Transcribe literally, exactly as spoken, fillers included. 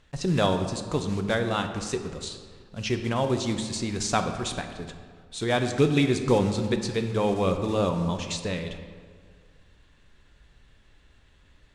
Let him know that his cousin would very likely sit with us, and she had been always used to see the Sabbath respected, so he had his good leader's guns and bits of indoor work alone while she stayed.